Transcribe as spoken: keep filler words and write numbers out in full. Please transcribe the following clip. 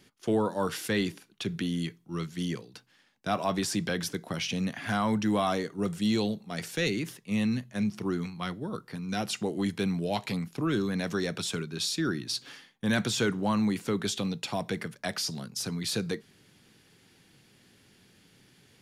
for our faith to be revealed. That obviously begs the question, how do I reveal my faith in and through my work? And that's what we've been walking through in every episode of this series. In episode one, we focused on the topic of excellence, and we said that